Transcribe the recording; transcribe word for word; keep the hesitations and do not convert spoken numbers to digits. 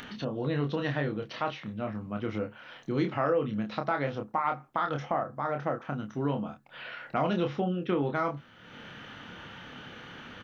我跟你说，中间还有个插曲，你知道什么吗？就是有一盘肉里面，它大概是八八个串儿，八个串儿串的猪肉嘛。然后那个风，就我刚刚